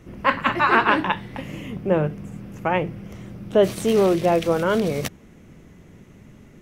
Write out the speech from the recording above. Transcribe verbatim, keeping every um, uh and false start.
No, it's, it's fine. Let's see what we got going on here.